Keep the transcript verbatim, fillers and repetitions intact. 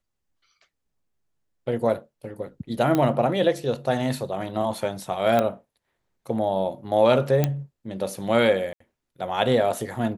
Tal cual, tal cual. Y también, bueno, para mí el éxito está en eso también, ¿no? O sea, en saber cómo moverte mientras se mueve la marea, básicamente.